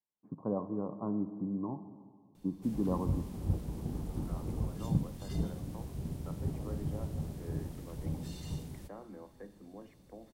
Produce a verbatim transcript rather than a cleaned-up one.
Je préserve indéfiniment le site de la revue. Alors, non, on voit ça intéressant. En fait, tu vois déjà, euh, j'aimerais bien expliquer ça, mais en fait, moi, je pense